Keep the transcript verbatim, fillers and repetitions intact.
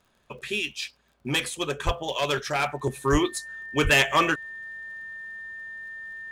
a peach mixed with a couple other tropical fruits with that under